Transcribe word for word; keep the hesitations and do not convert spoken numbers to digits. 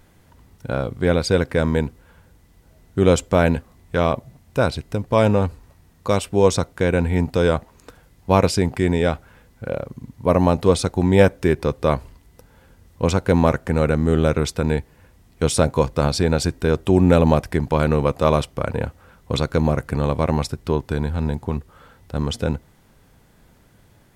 vielä selkeämmin ylöspäin. Ja tämä sitten painoi kasvuosakkeiden hintoja varsinkin. Ja varmaan tuossa kun miettii tota osakemarkkinoiden myllerrystä, niin jossain kohtaan siinä sitten jo tunnelmatkin painuivat alaspäin. Ja osakemarkkinoilla varmasti tultiin ihan niin kuin tämmöisten